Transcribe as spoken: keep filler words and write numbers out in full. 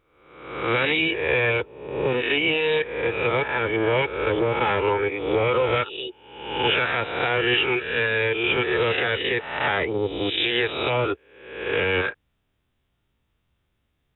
ولی یه همینا رو وقتی مشخص‌تر بهشون نگاه کرد که تعیین بودجه سال